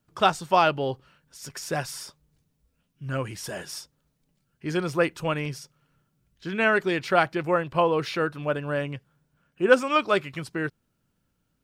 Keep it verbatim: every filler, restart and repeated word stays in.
classifiable success. No, he says. He's in his late twenties, generically attractive, wearing polo shirt and wedding ring. He doesn't look like a conspiracy.